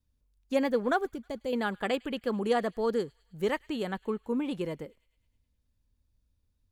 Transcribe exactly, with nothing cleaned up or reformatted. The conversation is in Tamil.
எனது உணவுத் திட்டத்தை நான் கடைப்பிடிக்க முடியாதபோது விரக்தி எனக்குள் குமிழிகிறது.